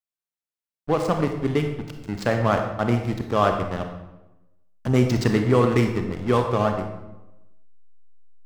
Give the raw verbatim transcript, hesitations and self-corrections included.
Want somebody to be linked to, saying, right, I need you to guide me now. I need you to live your leading, your guiding.